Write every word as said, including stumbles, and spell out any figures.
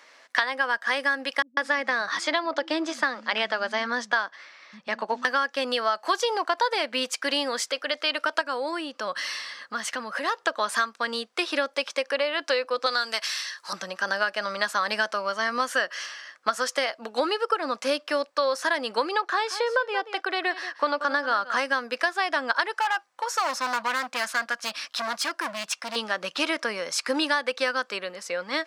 神奈川海岸美化財団柱本健二さん、ありがとうございました。いや、ここ神奈川県には個人の方でビーチクリーンをしてくれている方が多いと、まあ、しかもフラッとこう散歩に行って拾ってきてくれるということなんで、本当に神奈川県の皆さんありがとうございます。まあ、そしてゴミ袋の提供とさらにゴミの回収までやってくれるこの神奈川海岸美化財団があるからこそ、そんなボランティアさんたち気持ちよくビーチクリーンができるという仕組みが出来上がっているんですよね。